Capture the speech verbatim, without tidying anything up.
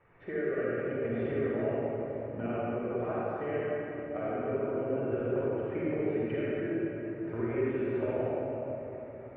Here, but I think you can see her wrong. Now, for the pot stand, I will go with one that the folks, people suggested, three inches tall.